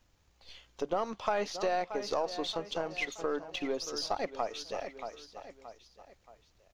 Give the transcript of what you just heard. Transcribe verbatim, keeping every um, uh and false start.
The NumPy stack is also sometimes referred to as the SciPy stack.